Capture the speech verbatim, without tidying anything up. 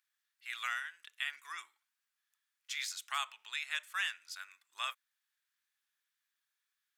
He learned and grew. Jesus probably had friends and loved